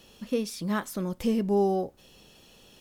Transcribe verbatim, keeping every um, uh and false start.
兵士がその堤防を